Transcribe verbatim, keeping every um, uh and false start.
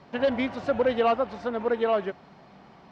Předem ví, co se bude dělat a co se nebude dělat, že?